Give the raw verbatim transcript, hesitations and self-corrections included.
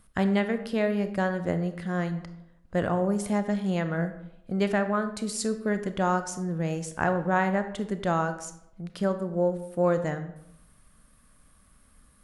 I never carry a gun of any kind, but always have a hammer, and if I want to succor the dogs in the race, I will ride up to the dogs and kill the wolf for them.